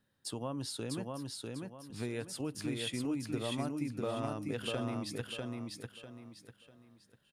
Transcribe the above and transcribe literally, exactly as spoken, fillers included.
צורה מסוימת, צורה מסוימת, ויצרו אצלי שינוי דרמטי באיך שאני מסתכל.